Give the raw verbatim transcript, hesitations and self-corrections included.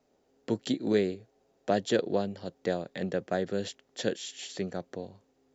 Bukit Way BudgetOne Hotel and the Bible Church Singapore